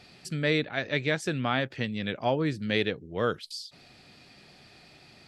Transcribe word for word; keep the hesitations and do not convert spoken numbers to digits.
It's made, I, I guess, in my opinion, it always made it worse.